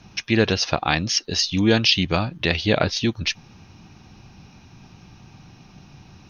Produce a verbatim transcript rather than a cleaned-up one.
Spieler des Vereins ist Julian Schieber, der hier als Jugendspieler